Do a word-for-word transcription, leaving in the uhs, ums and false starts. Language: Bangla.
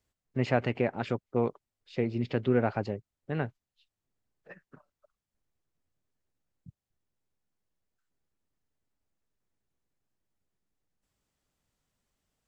নেশা থেকে আসক্ত, সেই জিনিসটা দূরে রাখা যায়, তাই না?